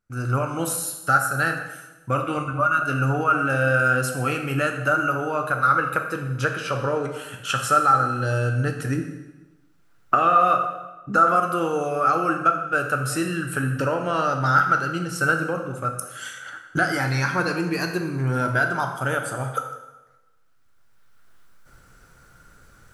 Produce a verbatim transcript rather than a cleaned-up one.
اللي هو النص بتاع السنه دي. برضو الولد اللي هو اللي اسمه ايه، ميلاد ده، اللي هو كان عامل كابتن جاك الشبراوي، الشخصيه اللي على ال- النت دي. اه ده برضو اول باب تمثيل في الدراما مع احمد امين السنه دي برضو. ف لا يعني احمد امين بيقدم بيقدم عبقريه بصراحه.